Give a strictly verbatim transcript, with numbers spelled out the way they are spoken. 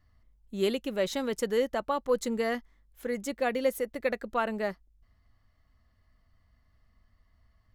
எலிக்கு விஷம் வெச்சது தப்பா போச்சுங்க, ஃபிரிட்ஜுக்கு அடியில செத்து கிடக்கு பாருங்க.